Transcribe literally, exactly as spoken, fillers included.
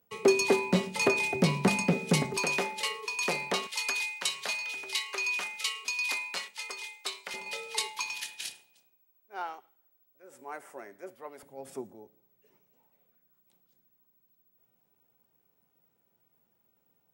Now, this is my friend. This drum is called Sogo.